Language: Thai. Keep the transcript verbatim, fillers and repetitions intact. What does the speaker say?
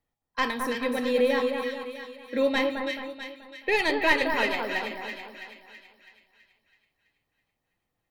อ่านหนังสือพิมพ์วันนี้หรือยังรู้ไหมเรื่องนั้นกลายเป็นข่าวใหญ่แล้ว